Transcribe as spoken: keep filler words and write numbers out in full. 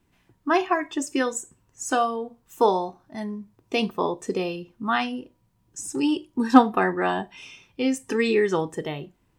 My heart just feels so full and thankful today. My sweet little Barbara is three years old today.